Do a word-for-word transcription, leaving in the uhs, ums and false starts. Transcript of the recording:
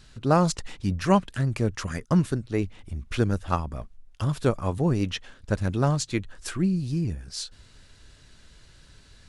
At last he dropped anchor triumphantly in Plymouth harbour, after a voyage that had lasted three years.